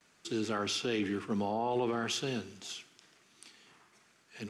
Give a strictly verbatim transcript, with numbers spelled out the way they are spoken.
is our Savior from all of our sins. And